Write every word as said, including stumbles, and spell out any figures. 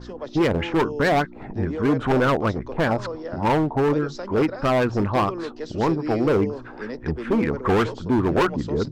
He had a short back, his ribs went out like a cask, long quarter, great thighs and hocks, wonderful legs, and feet, of course, to do the work he did.